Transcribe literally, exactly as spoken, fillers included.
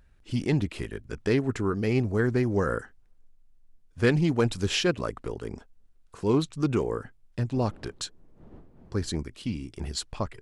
He indicated that they were to remain where they were. Then he went to the shed-like building, closed the door, and locked it, placing the key in his pocket.